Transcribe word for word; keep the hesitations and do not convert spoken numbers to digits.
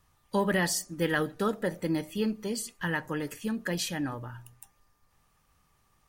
Obras del autor pertenecientes a la colección Caixa Nova.